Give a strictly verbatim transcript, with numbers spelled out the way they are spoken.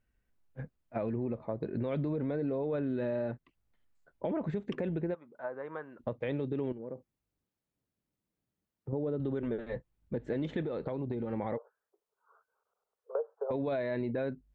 اقوله لك حاضر. نوع الدوبرمان اللي هو ال- عمرك ما شفت كلب كده بيبقى دايما قاطعين له ديله من ورا؟ هو ده الدوبرمان. ما تسالنيش ليه بيقطعوا له ديله، انا ما اعرفش. هو يعني ده